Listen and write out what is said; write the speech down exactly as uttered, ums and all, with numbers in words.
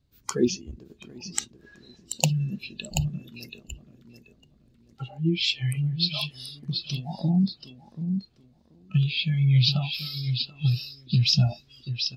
crazy individuals, even if you don't want to admit it. But are you sharing yourself with the world? Are you sharing yourself with yourself? yourself?